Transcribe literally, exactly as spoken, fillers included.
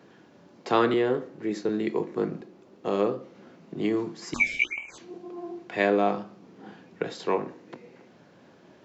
Tania recently opened A New Seafood Paella Restaurant